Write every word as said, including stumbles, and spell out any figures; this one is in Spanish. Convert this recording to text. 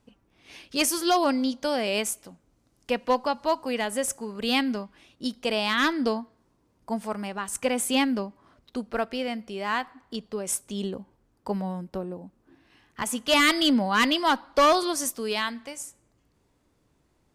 Y eso es lo bonito de esto, que poco a poco irás descubriendo y creando, conforme vas creciendo, tu propia identidad y tu estilo como odontólogo. Así que ánimo, ánimo a todos los estudiantes